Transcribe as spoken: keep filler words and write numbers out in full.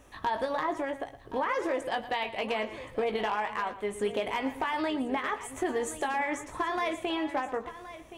Uh, the Lazarus, Lazarus Effect, again, rated R, out this weekend. And finally, Maps to the Stars, Twilight fans, rapper